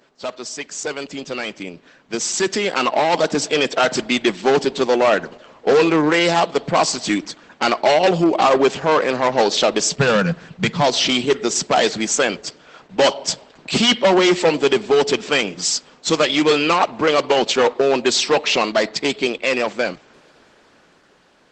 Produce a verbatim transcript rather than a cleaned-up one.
Chapter six, seventeen to nineteen. The city and all that is in it are to be devoted to the Lord. Only Rahab the prostitute and all who are with her in her house shall be spared, because she hid the spies we sent. But keep away from the devoted things, so that you will not bring about your own destruction by taking any of them.